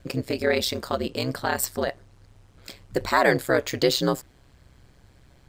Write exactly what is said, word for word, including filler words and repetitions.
configuration called the in-class flip. The pattern for a traditional